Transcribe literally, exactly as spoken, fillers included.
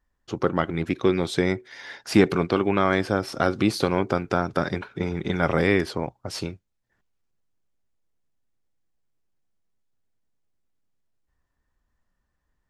súper magníficos. No sé si de pronto alguna vez has, has visto, ¿no? Tanta, ta- en, en, en las redes o así.